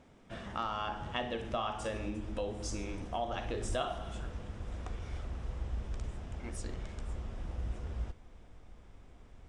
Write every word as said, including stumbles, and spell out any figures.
uh, had their thoughts and votes and all that good stuff. Let's see.